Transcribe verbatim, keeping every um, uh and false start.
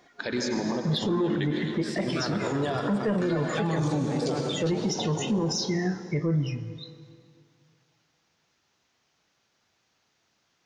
Nous sommes députés acquis, intervenant fréquemment sur les questions financières et religieuses.